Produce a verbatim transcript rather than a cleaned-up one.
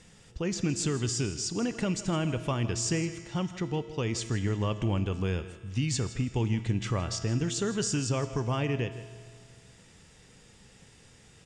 Placement Services. When it comes time to find a safe, comfortable place for your loved one to live, these are people you can trust, and their services are provided at